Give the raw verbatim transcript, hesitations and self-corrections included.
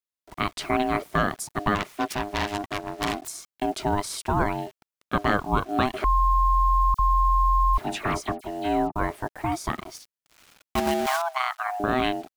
at turning our thoughts about a future version of events into a story about what might happen, which has something new or for criticized. And we know that our mind